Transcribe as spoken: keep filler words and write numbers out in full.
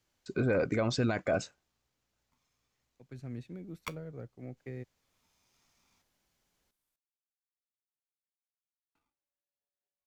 O sea, digamos en la casa. O pues a mí sí me gusta, la verdad, como que